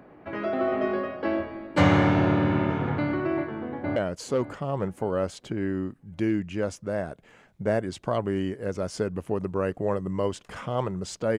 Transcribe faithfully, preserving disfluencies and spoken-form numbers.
Yeah, it's so common for us to do just that. That is probably, as I said before the break, one of the most common mistakes